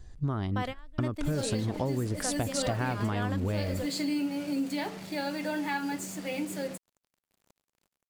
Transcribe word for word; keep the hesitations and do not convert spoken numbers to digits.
mind. I'm a person who always expects to have my own way. Especially in India, here we don't have much rain, so it's